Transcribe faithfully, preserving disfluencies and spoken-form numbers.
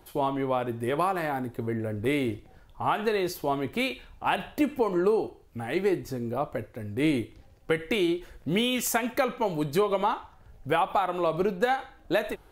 స్వామివారి దేవాలయానికి వెళ్ళండి. ఆంజనేయ స్వామికి అరటిపండ్లు నైవేద్యంగా పెట్టండి. పెట్టి మీ సంకల్పం ఉద్యోగమా, వ్యాపారంలో అభివృద్ధా, లేకపోతే